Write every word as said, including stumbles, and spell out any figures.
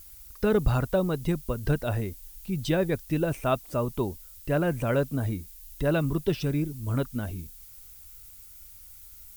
तर भारतामध्ये पद्धत आहे की ज्या व्यक्तीला साप चावतो त्याला जाळत नाही, त्याला मृत शरीर म्हणत नाही.